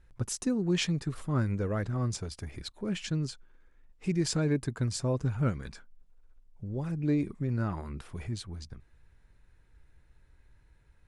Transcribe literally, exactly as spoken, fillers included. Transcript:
But still wishing to find the right answers to his questions, he decided to consult a hermit, widely renowned for his wisdom.